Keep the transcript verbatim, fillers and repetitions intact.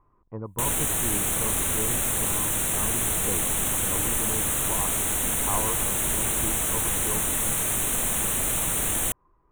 and above the tree shone the big, round, shining face of an illuminated clock, the power of the antique overfilled